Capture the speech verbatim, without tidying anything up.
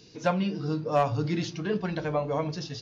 एग्जामनि होगिरि स्टुडेन्टफोरनि थाखाय आं बेवहाय मोनसे